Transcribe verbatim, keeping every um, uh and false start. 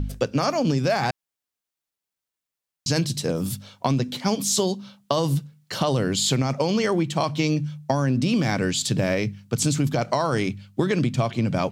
But not only that, representative on the Council of Colors. So not only are we talking R and D matters today, but since we've got Ari, we're going to be talking about